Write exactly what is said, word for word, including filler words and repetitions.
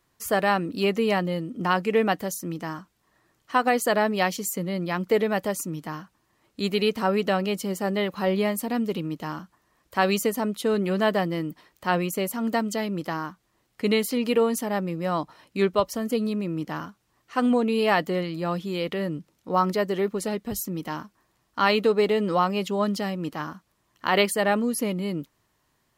사람 예드야는 나귀를 맡았습니다. 하갈 사람 야시스는 양떼를 맡았습니다. 이들이 다윗 왕의 재산을 관리한 사람들입니다. 다윗의 삼촌 요나단은 다윗의 상담자입니다. 그는 슬기로운 사람이며 율법 선생님입니다. 학모니의 아들 여히엘은 왕자들을 보살폈습니다. 아이도벨은 왕의 조언자입니다. 아렉 사람 후세는